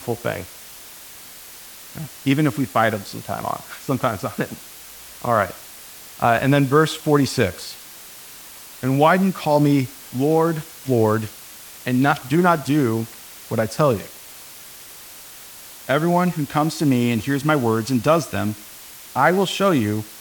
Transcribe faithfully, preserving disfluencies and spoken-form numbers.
full pay. Even if we fight them sometime on, sometimes on it. All right. Uh, and then verse forty-six. And why do you call me Lord, Lord, and not do not do what I tell you? Everyone who comes to me and hears my words and does them, I will show you